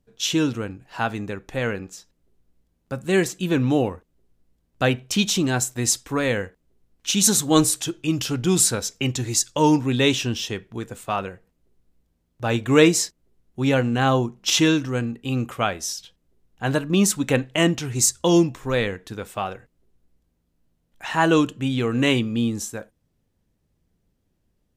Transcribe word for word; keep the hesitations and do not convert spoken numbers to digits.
children have in their parents. But there's even more. By teaching us this prayer, Jesus wants to introduce us into his own relationship with the Father. By grace, we are now children in Christ, and that means we can enter his own prayer to the Father. Hallowed be your name means that